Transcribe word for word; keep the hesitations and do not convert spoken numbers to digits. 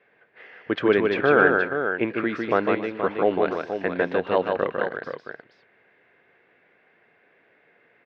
which would in turn increase funding for homeless and mental health programs.